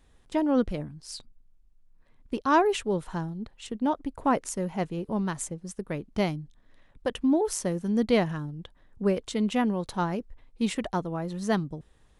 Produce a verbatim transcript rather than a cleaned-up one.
General appearance. The Irish Wolfhound should not be quite so heavy or massive as the Great Dane, but more so than the Deerhound, which, in general type, he should otherwise resemble.